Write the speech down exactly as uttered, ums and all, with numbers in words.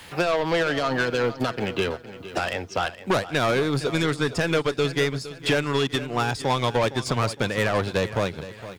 Well, when we were younger, there was nothing to do uh, inside. Right. No, it was. I mean, there was Nintendo, but those games generally didn't last long. Although I did somehow spend eight hours a day playing them.